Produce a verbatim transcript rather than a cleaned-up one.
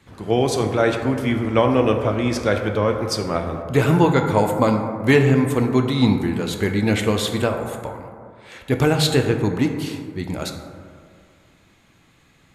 groß und gleich gut wie London und Paris gleich bedeutend zu machen. Der Hamburger Kaufmann Wilhelm von Bodin will das Berliner Schloss wieder aufbauen. Der Palast der Republik wegen As